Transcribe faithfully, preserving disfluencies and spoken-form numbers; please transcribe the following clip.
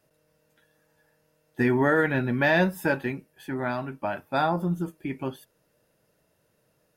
They were in an immense setting surrounded by thousands of people.